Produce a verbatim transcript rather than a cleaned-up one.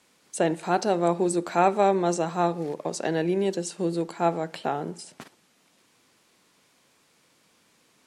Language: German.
Sein Vater war Hosokawa Masaharu aus einer Linie des Hosokawa-Clans.